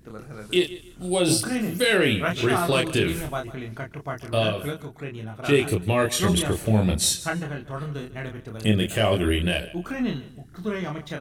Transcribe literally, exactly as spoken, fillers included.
It was very reflective of Jacob Markstrom's performance in the Calgary net.